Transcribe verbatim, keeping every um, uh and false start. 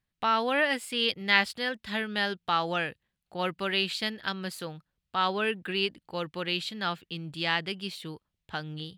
Power ꯑꯁꯤ national thermal power corporation ꯑꯃꯁꯨꯡ power grid corporation of ꯏꯟꯗꯤꯌꯥꯗꯒꯤꯁꯨ ꯐꯪꯏ꯫